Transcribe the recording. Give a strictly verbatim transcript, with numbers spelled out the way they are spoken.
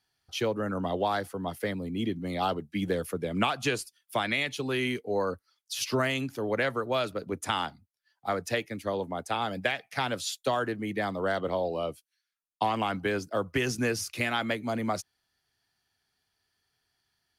children or my wife or my family needed me, I would be there for them. Not just financially or strength or whatever it was, but with time. I would take control of my time. And that kind of started me down the rabbit hole of online business or business. Can I make money myself?